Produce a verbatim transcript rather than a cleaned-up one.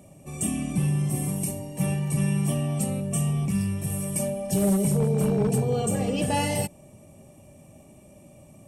Trời mưa bay bay